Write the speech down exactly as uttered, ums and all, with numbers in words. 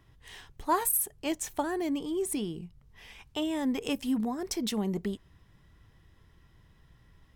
Plus, it's fun and easy. And if you want to join the Beat